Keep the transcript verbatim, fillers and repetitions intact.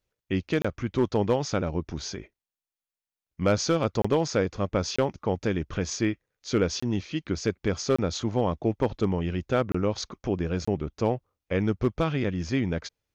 et qu'elle a plutôt tendance à la repousser. Ma sœur a tendance à être impatiente quand elle est pressée, cela signifie que cette personne a souvent un comportement irritable lorsque, pour des raisons de temps, elle ne peut pas réaliser une action.